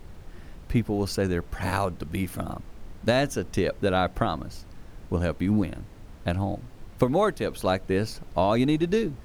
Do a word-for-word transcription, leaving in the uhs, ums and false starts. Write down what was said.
people will say they're proud to be from. That's a tip that I promise will help you win at home. For more tips like this, all you need to do